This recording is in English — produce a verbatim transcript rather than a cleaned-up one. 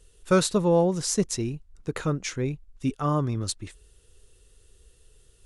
First of all, the city, the country, the army must be